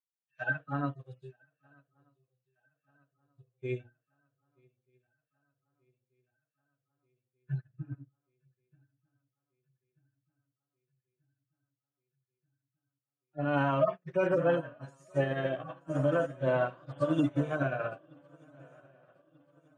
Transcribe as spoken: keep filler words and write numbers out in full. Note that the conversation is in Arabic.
أنا رحت كذا بلد، بس آه، أكتر بلد آه، حصل لي فيها